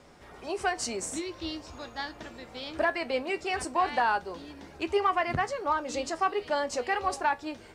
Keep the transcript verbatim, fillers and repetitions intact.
infantis. mil e quinhentos bordado para bebê. Para bebê, mil e quinhentos bordado. E tem uma variedade enorme, gente. A fabricante, eu quero mostrar aqui